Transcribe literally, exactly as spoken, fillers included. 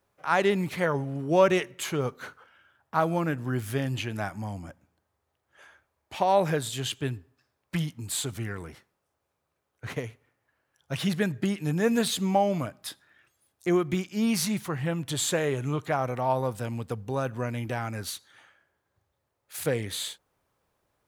I didn't care what it took. I wanted revenge in that moment. Paul has just been beaten severely, okay? Like he's been beaten. And in this moment, it would be easy for him to say and look out at all of them with the blood running down his face,